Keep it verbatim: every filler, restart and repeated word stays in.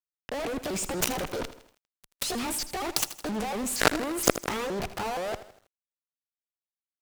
very tasty therapy. She has pets in various schools and all